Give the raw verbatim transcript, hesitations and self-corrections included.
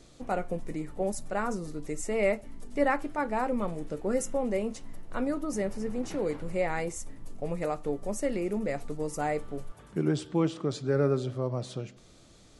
Para cumprir com os prazos do T C E, terá que pagar uma multa correspondente a mil duzentos e vinte e oito reais, como relatou o conselheiro Humberto Bozaipo. Pelo exposto, consideradas as informações